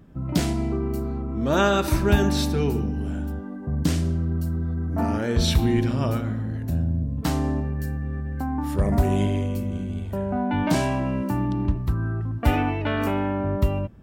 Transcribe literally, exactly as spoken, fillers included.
My friend stole my sweetheart from me.